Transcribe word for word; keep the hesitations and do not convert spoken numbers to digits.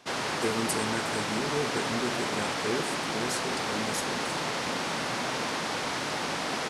Während seiner Karriere beendete er elf große Tenniswettkämpfe.